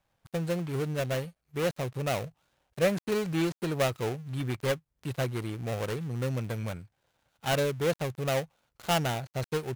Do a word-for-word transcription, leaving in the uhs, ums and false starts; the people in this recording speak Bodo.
जों दिहुनजानाय बे सावथुनाव रेंसिल डी सिल्वाखौ गिबिखेब दिथागिरि महरै नुनो मोनदोंमोन आरो बे सावथुनाव खानआ सासे